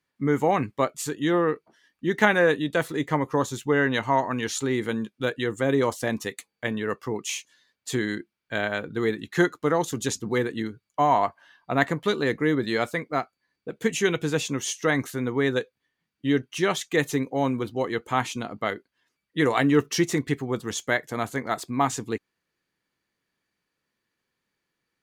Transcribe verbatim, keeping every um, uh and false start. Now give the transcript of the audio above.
move on. But you're you kind of you definitely come across as wearing your heart on your sleeve, and that you're very authentic in your approach to uh, the way that you cook, but also just the way that you are. And I completely agree with you. I think that that puts you in a position of strength in the way that you're just getting on with what you're passionate about, you know, and you're treating people with respect. And I think that's massively